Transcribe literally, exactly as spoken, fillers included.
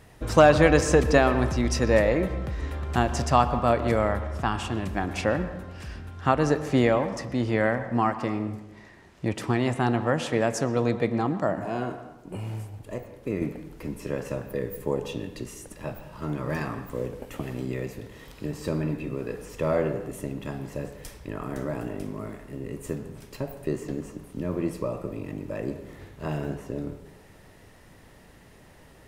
Pleasure to sit down with you today uh, to talk about your fashion adventure. How does it feel to be here marking your twentieth anniversary? That's a really big number. Uh, I think we consider ourselves very fortunate to have hung around for twenty years. You know, so many people that started at the same time as us, you know, aren't around anymore. And it's a tough business. Nobody's welcoming anybody. Uh, so